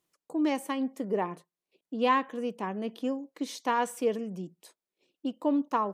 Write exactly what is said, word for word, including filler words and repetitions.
começa a integrar e a acreditar naquilo que está a ser-lhe dito. E como tal,